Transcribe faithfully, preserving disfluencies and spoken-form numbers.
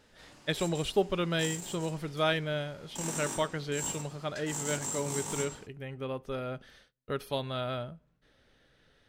En sommigen stoppen ermee, sommigen verdwijnen, sommigen herpakken zich, sommigen gaan even weg en komen weer terug. Ik denk dat dat uh, een soort van uh,